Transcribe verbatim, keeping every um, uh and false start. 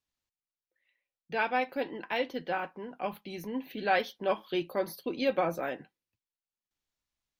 Dabei könnten alte Daten auf diesen vielleicht noch rekonstruierbar sein.